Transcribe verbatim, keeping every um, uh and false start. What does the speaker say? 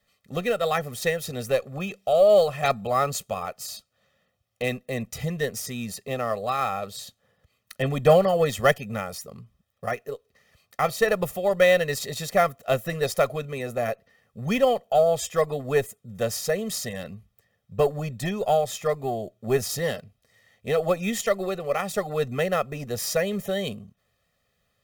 looking at the life of Samson is that we all have blind spots and, and tendencies in our lives, and we don't always recognize them, right? I've said it before, man, and it's, it's just kind of a thing that stuck with me, is that we don't all struggle with the same sin, but we do all struggle with sin. You know, what you struggle with and what I struggle with may not be the same thing,